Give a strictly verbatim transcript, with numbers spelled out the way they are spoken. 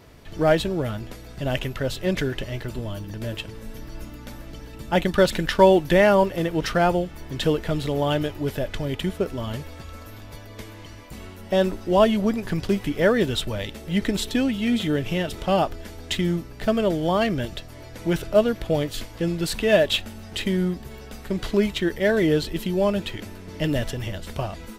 rise and run, and I can press enter to anchor the line and dimension. I can press control down and it will travel until it comes in alignment with that twenty-two foot line. And while you wouldn't complete the area this way, you can still use your enhanced pop to come in alignment with other points in the sketch to complete your areas if you wanted to, and that's enhanced pop.